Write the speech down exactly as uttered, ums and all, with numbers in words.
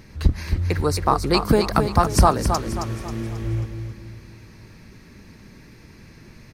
It was part liquid and part solid.